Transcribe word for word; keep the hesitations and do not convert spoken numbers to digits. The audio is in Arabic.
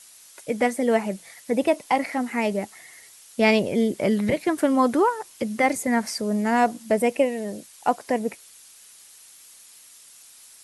الدرس الواحد. فدي كانت ارخم حاجة. يعني ال- الرخم في الموضوع الدرس نفسه، ان انا بذاكر اكتر